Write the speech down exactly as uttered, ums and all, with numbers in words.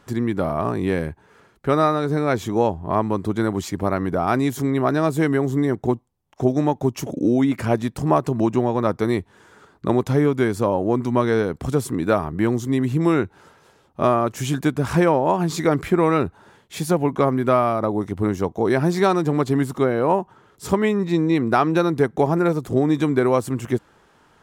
드립니다. 예. 편안하게 생각하시고 한번 도전해 보시기 바랍니다. 안희숙님, 안녕하세요. 명숙님, 고, 고구마, 고추, 오이, 가지, 토마토 모종하고 났더니 너무 타이어드해서 원두막에 퍼졌습니다. 명숙님이 힘을 아, 주실 듯 하여 한 시간 피로를 씻어볼까 합니다. 라고 이렇게 보내주셨고, 예, 한 시간은 정말 재밌을 거예요. 서민지님, 남자는 됐고 하늘에서 돈이 좀 내려왔으면 좋겠어요.